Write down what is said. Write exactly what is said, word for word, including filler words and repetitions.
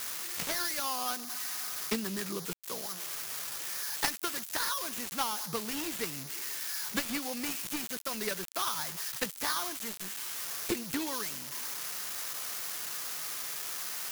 Carry on in the middle of the storm. And so the challenge is not believing that you will meet Jesus on the other side. The challenge is enduring.